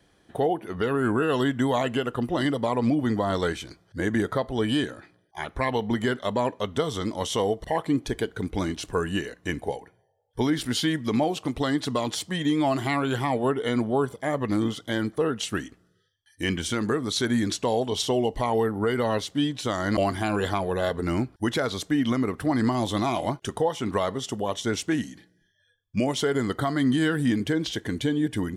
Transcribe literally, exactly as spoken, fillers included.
Quote, very rarely do I get a complaint about a moving violation, maybe a couple a year. I probably get about a dozen or so parking ticket complaints per year, end quote. Police received the most complaints about speeding on Harry Howard and Worth Avenues and third Street. In December, the city installed a solar-powered radar speed sign on Harry Howard Avenue, which has a speed limit of twenty miles an hour, to caution drivers to watch their speed. Moore said in the coming year he intends to continue to